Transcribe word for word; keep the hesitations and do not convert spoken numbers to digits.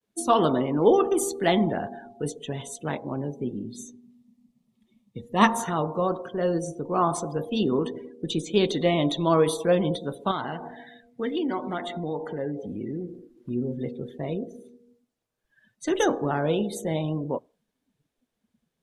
Solomon, in all his splendor, was dressed like one of these. If that's how God clothes the grass of the field, which is here today and tomorrow is thrown into the fire, will he not much more clothe you, you of little faith? So don't worry, saying, what